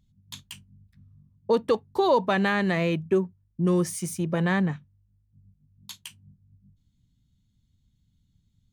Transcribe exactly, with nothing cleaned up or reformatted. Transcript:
Otoko banana edo n'osisi banana.